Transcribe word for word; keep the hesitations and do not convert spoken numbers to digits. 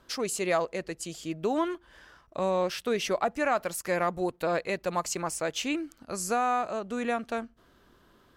Большой сериал — это «Тихий Дон». Что еще? Операторская работа — это Максим Осадчий за «Дуэлянта».